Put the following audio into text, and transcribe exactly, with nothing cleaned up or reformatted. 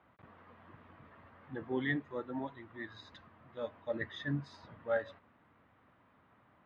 Napoleon furthermore increased the collections by establishing a Royal Treasury.